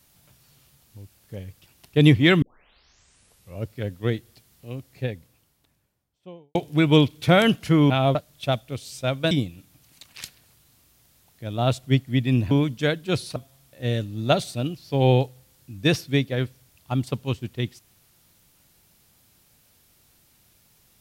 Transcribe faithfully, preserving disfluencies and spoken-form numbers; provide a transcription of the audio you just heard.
Okay. Can you hear me? Okay, great. Okay. So we will turn to uh, chapter seventeen. Okay, last week we didn't do Judges a lesson, so this week I've, I'm supposed to take